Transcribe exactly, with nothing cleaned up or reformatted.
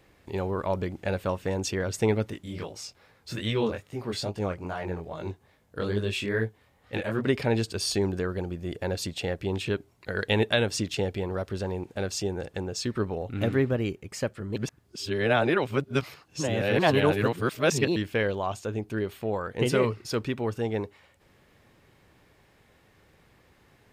you know, we're all big N F L fans here. I was thinking about the Eagles. So the Eagles, I think, were something like nine and one earlier this year, and everybody kind of just assumed they were going to be the N F C championship or N F C champion, representing N F C in the in the Super Bowl. Mm-hmm. Everybody except for me. Suriname for to be fair, lost I think three of four, and they so did. so people were thinking.